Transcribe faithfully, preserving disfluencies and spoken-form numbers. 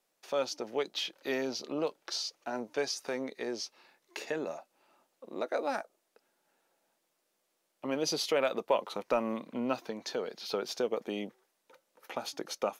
First of which is looks, and this thing is killer. Look at that. I mean, this is straight out of the box. I've done nothing to it, so it's still got the plastic stuff